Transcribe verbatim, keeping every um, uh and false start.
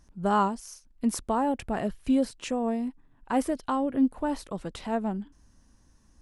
Thus, inspired by a fierce joy, I set out in quest of a tavern.